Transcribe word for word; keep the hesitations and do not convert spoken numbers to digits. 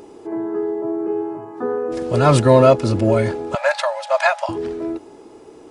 When I was growing up as a boy, my mentor was my papa.